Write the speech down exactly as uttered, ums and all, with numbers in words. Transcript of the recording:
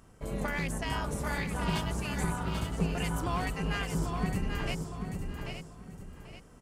For ourselves, for our fantasies. But it's more than that. It's more than that. It's